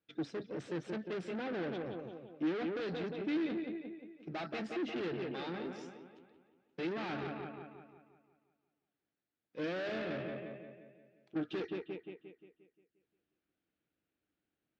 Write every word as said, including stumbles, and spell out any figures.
Você, você sempre pensa na lógica. Eu acredito que, que dá para assistir, mas tem lá. É, porque